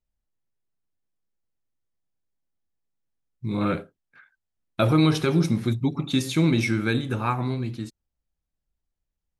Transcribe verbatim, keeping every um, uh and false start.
Ouais. Après, moi, je t'avoue, je me pose beaucoup de questions, mais je valide rarement mes questions.